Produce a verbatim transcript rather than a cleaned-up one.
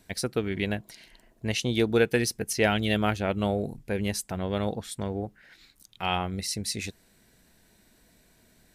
jak se to vyvine. Dnešní díl bude tedy speciální, nemá žádnou pevně stanovenou osnovu a myslím si, že